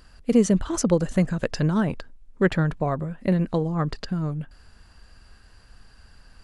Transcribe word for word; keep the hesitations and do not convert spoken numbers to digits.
"It is impossible to think of it tonight," returned Barbara in an alarmed tone.